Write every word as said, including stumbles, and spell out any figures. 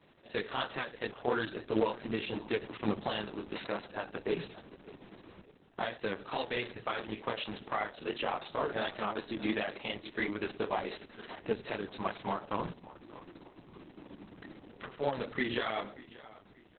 to contact headquarters if the well conditions differ from the plan that was discussed at the base. I have to call base if I have any questions prior to the job start, and I can obviously do that hands-free with this device that's tethered to my smartphone. Perform the pre-job